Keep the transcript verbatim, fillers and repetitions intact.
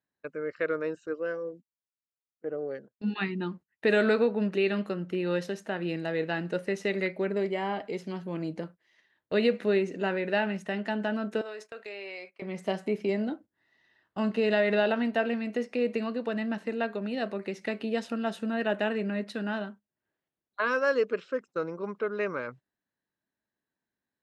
Ya te dejaron ahí encerrado, pero bueno. Bueno, pero luego cumplieron contigo, eso está bien, la verdad. Entonces el recuerdo ya es más bonito. Oye, pues la verdad me está encantando todo esto que, que me estás diciendo, aunque la verdad lamentablemente es que tengo que ponerme a hacer la comida, porque es que aquí ya son las una de la tarde y no he hecho nada. Ah, dale, perfecto, ningún problema.